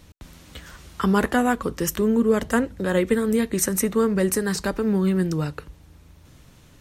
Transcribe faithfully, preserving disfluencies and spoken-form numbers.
Hamarkadako testuinguru hartan garaipen handiak izan zituen beltzen askapen mugimenduak.